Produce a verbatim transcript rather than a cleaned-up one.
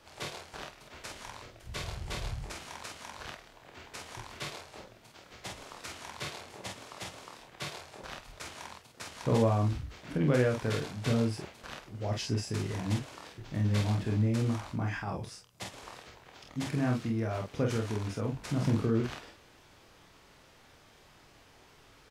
So um, if anybody out there does watch this to the end and they want to name my house, you can have the uh, pleasure of doing so. Nothing crude.